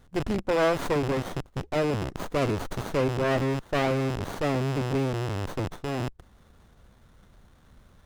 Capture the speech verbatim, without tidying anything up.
The people also worship the elements, that is to say, water, fire, the sun, the wind, and such like.